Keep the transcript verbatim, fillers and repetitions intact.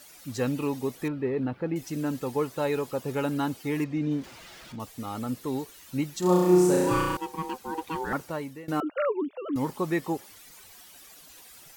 ಜನರು ಗೊತ್ತಿಲ್ಲದೆ ನಕಲಿ ಚಿನ್ನನ್ ತಗೊಳ್ತಾ ಇರೋ ಕಥೆಗಳನ್ನ ನಾನು ಕೇಳಿದ್ದೀನಿ. ಮತ್ತು ನಾನಂತೂ ನಿಜವಾಗ್ಲೂ ಮಾಡ್ತಾ ಇದ್ದೇನಾ ನೋಡ್ಕೋಬೇಕು.